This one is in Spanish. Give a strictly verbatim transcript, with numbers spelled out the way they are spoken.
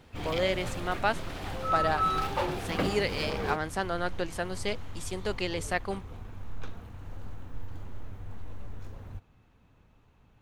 poderes y mapas para seguir eh, avanzando, no actualizándose, y siento que le saca un